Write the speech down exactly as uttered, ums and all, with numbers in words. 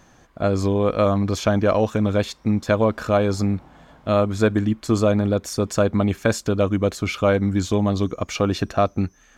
Also ähm, das scheint ja auch in rechten Terrorkreisen äh, sehr beliebt zu sein, in letzter Zeit Manifeste darüber zu schreiben, wieso man so abscheuliche Taten